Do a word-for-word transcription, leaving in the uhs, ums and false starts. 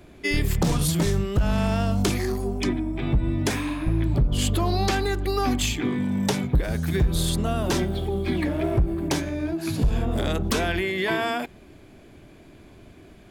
И вкус вина, что манит ночью, как весна, а далее